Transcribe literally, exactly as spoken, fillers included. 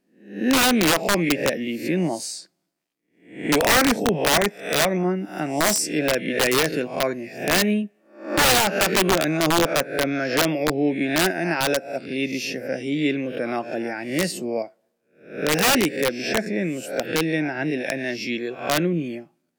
لم يقم بتأليف النص. يؤرخ بارت إيرمان النص إلى بدايات القرن الثاني، ويعتقد أنه قد تم جمعه بناء على التقليد الشفهي المتناقل عن يسوع، وذلك بشكل مستقل عن الأناجيل القانونية.